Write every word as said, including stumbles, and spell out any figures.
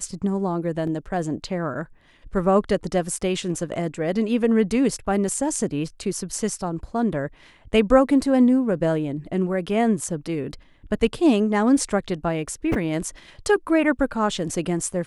lasted no longer than the present terror, provoked at the devastations of Edred and even reduced by necessity to subsist on plunder, they broke into a new rebellion and were again subdued. But the king, now instructed by experience, took greater precautions against their